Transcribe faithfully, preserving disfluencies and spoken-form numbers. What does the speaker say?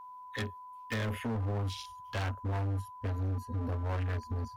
It therefore holds that one's presence in the world is necessary.